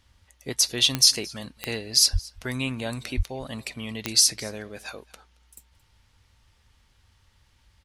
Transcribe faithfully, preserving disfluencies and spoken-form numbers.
Its vision statement is "Bringing young people and communities together with hope".